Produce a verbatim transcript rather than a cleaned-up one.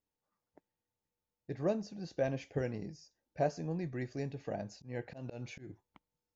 It runs through the Spanish Pyrenees, passing only briefly into France near Candanchu.